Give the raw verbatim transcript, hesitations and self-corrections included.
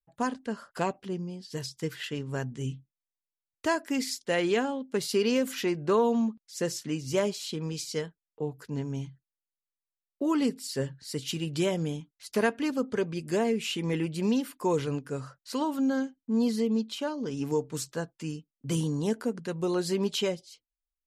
партах каплями застывшей воды. Так и стоял посеревший дом со слезящимися окнами. Улица с очередями, с торопливо пробегающими людьми в кожанках, словно не замечала его пустоты, да и некогда было замечать.